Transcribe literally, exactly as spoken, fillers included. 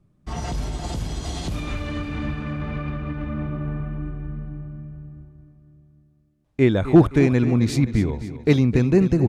El ajuste en el municipio. El intendente